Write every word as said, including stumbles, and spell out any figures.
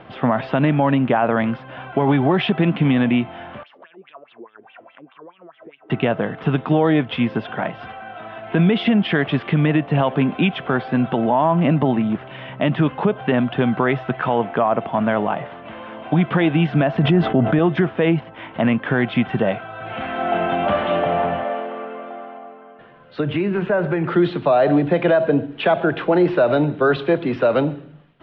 from our Sunday morning gatherings where we worship in community together to the glory of Jesus Christ. The Mission Church is committed to helping each person belong and believe and to equip them to embrace the call of God upon their life. We pray these messages will build your faith and encourage you today. So Jesus has been crucified. We pick it up in chapter twenty-seven, verse fifty-seven.